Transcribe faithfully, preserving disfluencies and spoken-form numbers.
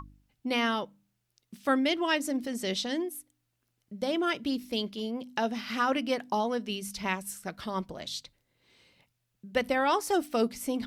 Now, for midwives and physicians, they might be thinking of how to get all of these tasks accomplished. But they're also focusing